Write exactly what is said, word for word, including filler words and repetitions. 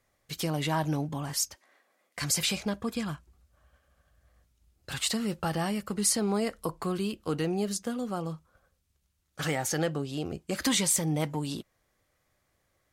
V těle žádnou bolest. Kam se všechna poděla? Proč to vypadá, jako by se moje okolí ode mě vzdalovalo? Ale já se nebojím. Jak to, že se nebojím?